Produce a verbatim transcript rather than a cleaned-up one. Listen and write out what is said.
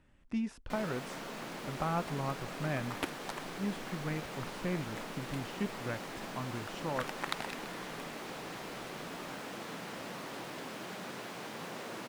These pirates, a bad lot of men, used to wait for sailors to be shipwrecked on their shore.